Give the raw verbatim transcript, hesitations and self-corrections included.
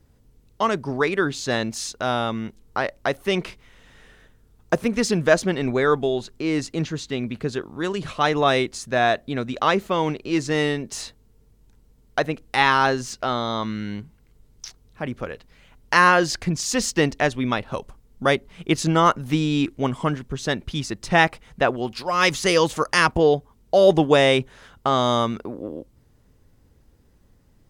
on a greater sense, um, I, I think I think this investment in wearables is interesting because it really highlights that, you know, the iPhone isn't, I think, as, um, how do you put it, as consistent as we might hope, right? It's not the one hundred percent piece of tech that will drive sales for Apple all the way. Um,